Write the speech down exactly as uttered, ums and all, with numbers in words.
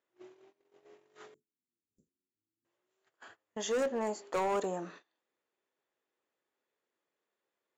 жирные истории